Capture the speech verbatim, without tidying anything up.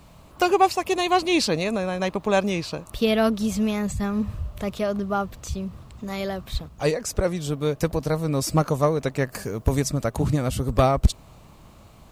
To chyba takie najważniejsze, nie? Naj, najpopularniejsze. Pierogi z mięsem, takie od babci. Najlepsze. A jak sprawić, żeby te potrawy no, smakowały tak jak, powiedzmy, ta kuchnia naszych babci?